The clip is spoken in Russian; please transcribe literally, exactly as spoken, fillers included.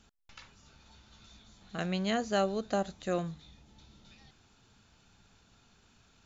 а меня зовут артем